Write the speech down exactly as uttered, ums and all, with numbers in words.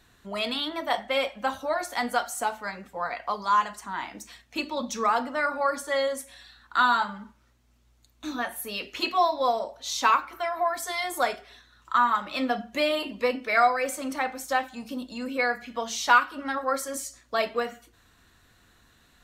winning, that they, the horse ends up suffering for it a lot of times. People drug their horses. Um, let's see, people will shock their horses, like um, in the big, big barrel racing type of stuff, you can you hear of people shocking their horses, like with